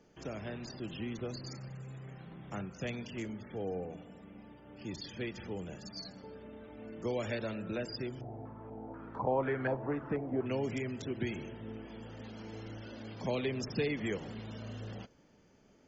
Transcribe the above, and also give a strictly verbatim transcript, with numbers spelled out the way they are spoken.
Our hands to Jesus and thank Him for His faithfulness. Go ahead and bless Him. Call Him everything you know Him to be. Call Him Savior.